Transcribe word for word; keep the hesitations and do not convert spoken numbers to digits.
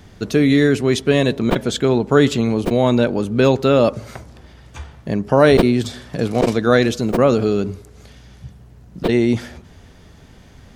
The two years we spent at the Memphis School of Preaching was one that was built up and praised as one of the greatest in the brotherhood. The